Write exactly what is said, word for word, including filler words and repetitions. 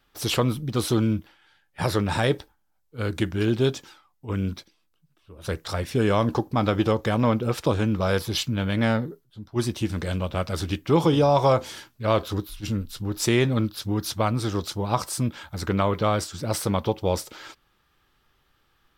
Es ist schon wieder so ein, ja, so ein Hype äh, gebildet und seit drei, vier Jahren guckt man da wieder gerne und öfter hin, weil es sich eine Menge zum Positiven geändert hat. Also die Dürrejahre, ja, so zwischen zweitausendzehn und zweitausendzwanzig oder zweitausendachtzehn, also genau da, als du das erste Mal dort warst,